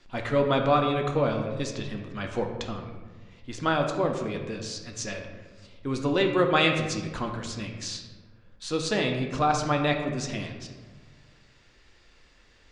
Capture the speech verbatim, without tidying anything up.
I curled my body in a coil and hissed at him with my forked tongue. He smiled scornfully at this and said, "It was the labor of my infancy to conquer snakes." So saying, he clasped my neck with his hands.